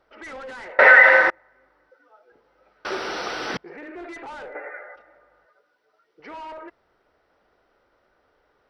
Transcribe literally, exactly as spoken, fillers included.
भी हो जाए जिंदगी भर जो आपने